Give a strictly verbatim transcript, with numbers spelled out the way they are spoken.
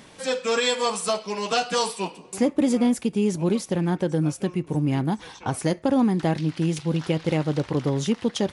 Дори в законодателството. След президентските избори в страната да настъпи промяна, а след парламентарните избори тя трябва да продължи, подчертава